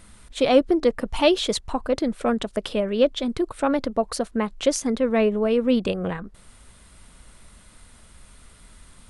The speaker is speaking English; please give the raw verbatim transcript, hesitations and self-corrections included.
She opened a capacious pocket in front of the carriage and took from it a box of matches and a railway reading lamp.